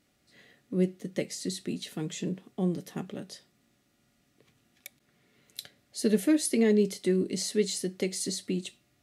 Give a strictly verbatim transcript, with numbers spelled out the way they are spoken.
with the text-to-speech function on the tablet. So the first thing I need to do is switch the text-to-speech